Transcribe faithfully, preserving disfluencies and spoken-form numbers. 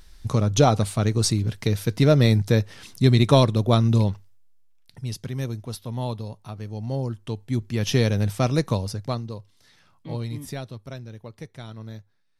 incoraggiato a fare così, perché effettivamente io mi ricordo quando mi esprimevo in questo modo avevo molto più piacere nel fare le cose, quando mm-hmm. ho iniziato a prendere qualche canone